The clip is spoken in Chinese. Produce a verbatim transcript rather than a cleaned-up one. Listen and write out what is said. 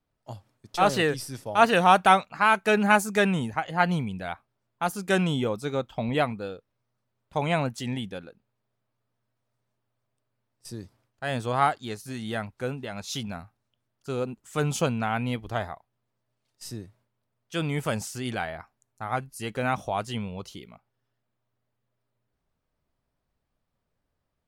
哦，而且而且他当他跟他是跟你他他匿名的啦，他是跟你有这个同样的同样的经历的人，是他也说他也是一样，跟两性啊这个分寸拿捏不太好，是就女粉丝一来啊，然后他直接跟他滑进摩铁嘛。